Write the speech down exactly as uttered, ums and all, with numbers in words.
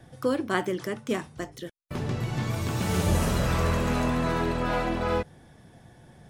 कौर बादल का त्याग पत्र।